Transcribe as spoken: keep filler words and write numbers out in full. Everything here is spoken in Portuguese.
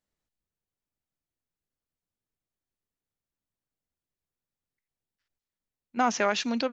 Nossa, eu acho muito